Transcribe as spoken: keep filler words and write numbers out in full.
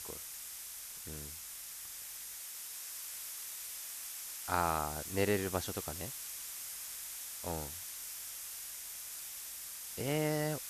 これ。うん。ああ、寝れる場所とかね。うん。えー、